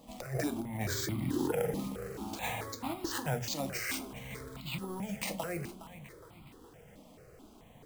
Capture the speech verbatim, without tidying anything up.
didn't miss you. Have such unique ideas.